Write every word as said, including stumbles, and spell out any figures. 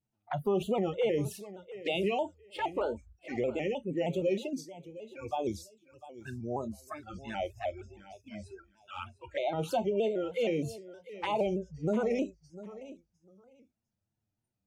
Our first winner is Daniel Shepard. Here you go, Daniel. Congratulations. And more in front of the iPad. Okay, and our second winner is Adam Murray.